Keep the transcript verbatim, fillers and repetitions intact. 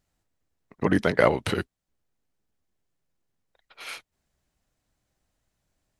What do you think I would pick?